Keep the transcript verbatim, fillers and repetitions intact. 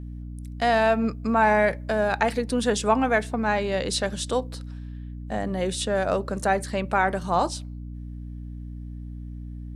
Um, maar uh, eigenlijk toen zij zwanger werd van mij uh, is zij gestopt. En heeft ze ook een tijd geen paarden gehad.